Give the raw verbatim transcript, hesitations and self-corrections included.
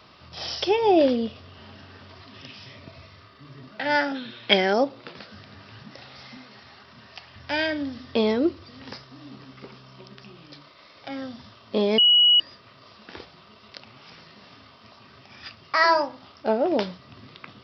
K. Um. L. M. M. L. N. O. Oh.